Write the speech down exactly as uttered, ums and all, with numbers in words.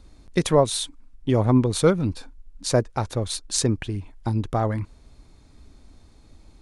"It was your humble servant," said Athos simply and bowing.